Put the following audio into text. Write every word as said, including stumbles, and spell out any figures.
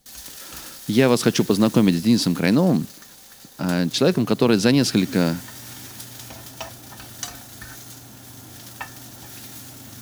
Я вас хочу познакомить с Денисом Крайновым, человеком, который за несколько